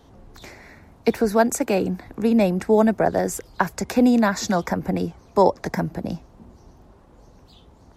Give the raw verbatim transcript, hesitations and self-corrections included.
It was once again renamed Warner Brothers after Kinney National Company bought the company.